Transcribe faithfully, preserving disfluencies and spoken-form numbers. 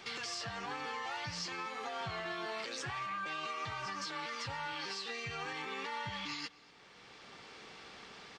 The sun will rise tomorrow, 'cause lightning doesn't strike twice for you and I.